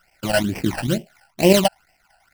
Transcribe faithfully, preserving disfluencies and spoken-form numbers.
lisesine. Ama